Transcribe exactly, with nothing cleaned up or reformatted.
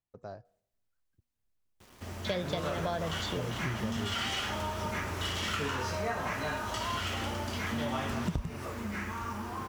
पता है। चल चल मैं बहुत अच्छी हूँ।